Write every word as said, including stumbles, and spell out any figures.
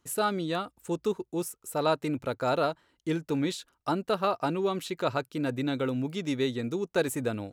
ನಿಸಾಮಿಯ ಫುತುಹ್ ಉಸ್ ಸಲಾತಿನ್ ಪ್ರಕಾರ, ಇಲ್ತುಮಿಶ್ ಅಂತಹ ಆನುವಂಶಿಕ ಹಕ್ಕಿನ ದಿನಗಳು ಮುಗಿದಿವೆ ಎಂದು ಉತ್ತರಿಸಿದನು.